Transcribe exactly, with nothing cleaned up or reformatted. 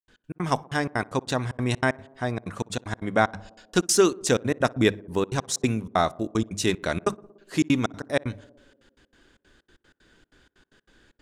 Năm học hai nghìn không trăm hai mươi hai hai nghìn không trăm hai mươi ba thực sự trở nên đặc biệt với học sinh và phụ huynh trên cả nước khi mà các em